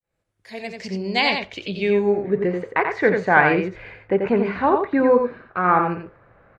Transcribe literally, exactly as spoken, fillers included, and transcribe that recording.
kind of connect you with this exercise that can help you um,